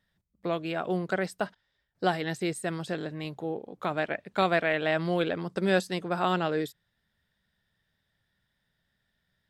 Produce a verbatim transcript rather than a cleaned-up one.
blogia Unkarista. Lähinnä siis semmoiselle niin kuin kavere, kavereille ja muille, mutta myös niin kuin vähän analyysi.